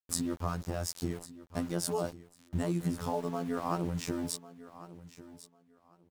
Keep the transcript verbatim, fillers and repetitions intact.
to your podcast queue. And guess what? Now you can call them on your auto insurance.